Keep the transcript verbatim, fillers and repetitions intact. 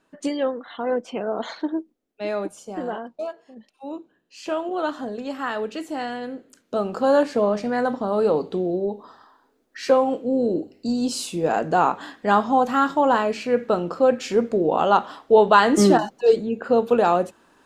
金庸好有钱哦，没有钱，是吧？因为读生物的很厉害。我之前本科的时候，身边的朋友有读生物医学的，然后他后来是本科直博了。我完全嗯，对医科不了解，